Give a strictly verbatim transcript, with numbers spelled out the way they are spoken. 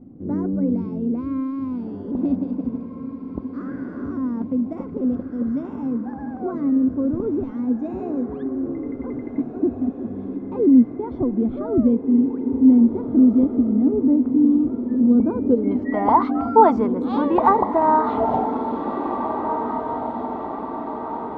طب لا إله آه في الداخل احتجاج وعن الخروج عجاز. المفتاح بحوزتي لن تخرج في نوبتي. وضعت المفتاح وجلست لأرتاح.